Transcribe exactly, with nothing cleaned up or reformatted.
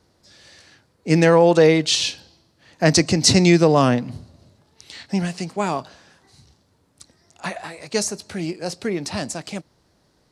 in their old age and to continue the line. And you might think, wow, I, I guess that's pretty, that's pretty intense. I can't